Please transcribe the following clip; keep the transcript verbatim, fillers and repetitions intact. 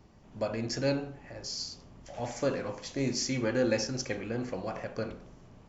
but the incident has offered an opportunity to see whether lessons can be learnt from what happened